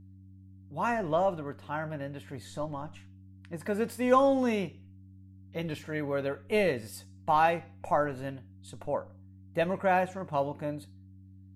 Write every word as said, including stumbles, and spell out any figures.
Why I love the retirement industry so much is because it's the only industry where there is bipartisan support. Democrats and Republicans